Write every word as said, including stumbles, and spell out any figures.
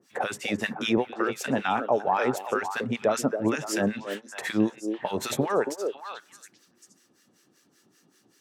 because he's an evil person and not a wise person, he doesn't listen to Moses' words.